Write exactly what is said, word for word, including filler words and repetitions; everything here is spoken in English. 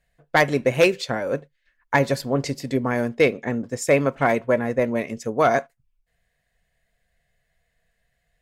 badly behaved child. I just wanted to do my own thing. And the same applied when I then went into work.